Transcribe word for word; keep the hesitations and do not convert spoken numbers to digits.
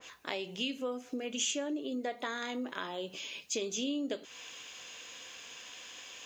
I give off medicine in the time I changing the